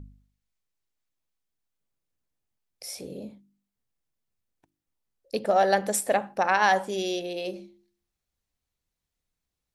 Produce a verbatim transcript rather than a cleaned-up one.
Sì. I collant strappati.